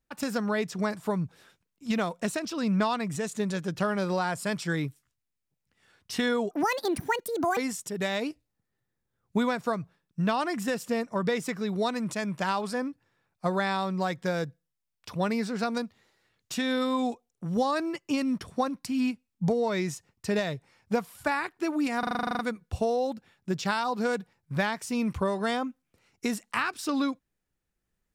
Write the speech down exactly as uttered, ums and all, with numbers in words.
autism rates went from, you know, essentially non-existent at the turn of the last century to one in twenty boys today. We went from non-existent, or basically one in ten thousand around like the twenties or something, to one in twenty boys today. The fact that we haven't pulled the childhood vaccine program is absolute